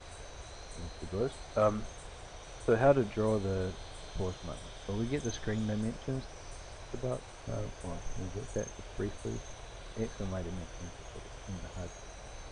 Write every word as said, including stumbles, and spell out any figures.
Um, so how to draw the force mode? Well, we get the screen dimensions about, uh, well, we get that just briefly. X and Y dimensions in the H U D.